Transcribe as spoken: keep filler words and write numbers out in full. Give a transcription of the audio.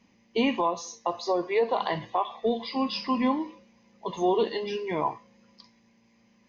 Evers absolvierte ein Fachhochschulstudium und wurde Ingenieur.